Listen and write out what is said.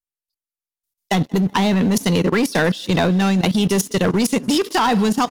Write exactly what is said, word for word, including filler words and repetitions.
that I haven't missed any of the research, you know, knowing that he just did a recent deep dive was helpful.